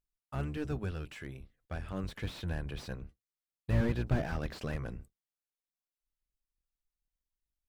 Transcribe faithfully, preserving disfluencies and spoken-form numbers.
Under the Willow Tree by Hans Christian Andersen. Narrated by Alex Lehman.